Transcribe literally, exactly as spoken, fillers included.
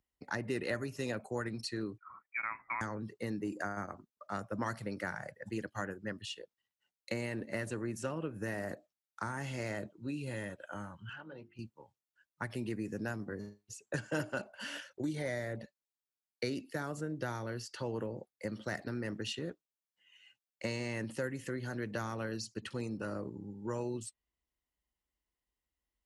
I did everything according to found in the um, uh, the marketing guide, being a part of the membership. And as a result of that, I had, we had, um, how many people? I can give you the numbers. We had eight thousand dollars total in platinum membership and three thousand three hundred dollars between the Rose